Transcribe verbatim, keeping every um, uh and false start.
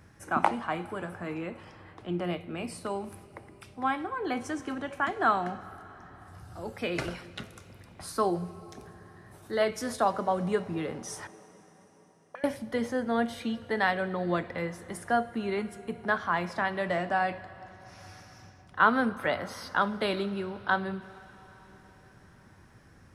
काफ़ी हाइप हो रखा है ये इंटरनेट में, so why not, let's just give it a try now. Okay, so let's just talk about the appearance. If this is not chic then I don't know what is. इसका appearance इतना high standard है that I'm impressed. I'm telling you, I'm impressed.